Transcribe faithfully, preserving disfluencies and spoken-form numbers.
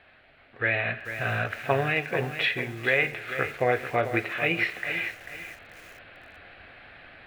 Red, uh, five and two red for five five with haste.